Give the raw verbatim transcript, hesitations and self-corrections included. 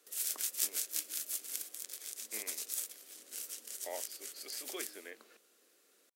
あ、す、すごいですよね。